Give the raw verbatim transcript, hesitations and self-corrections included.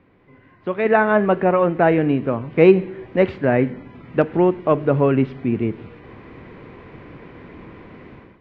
So, kailangan magkaroon tayo nito. Okay? Next slide. The fruit of the Holy Spirit.